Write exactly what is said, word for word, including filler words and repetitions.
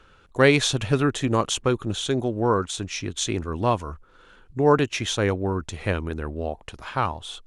Grace had hitherto not spoken a single word since she had seen her lover, nor did she say a word to him in their walk to the house.